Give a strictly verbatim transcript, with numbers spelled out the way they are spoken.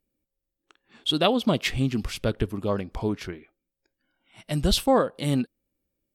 So that was my change in perspective regarding poetry. And thus far in